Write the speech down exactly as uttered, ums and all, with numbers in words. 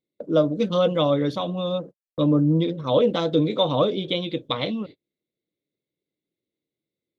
là một cái hên rồi, rồi xong ờ, rồi mình như hỏi người ta từng cái câu hỏi y chang như kịch bản.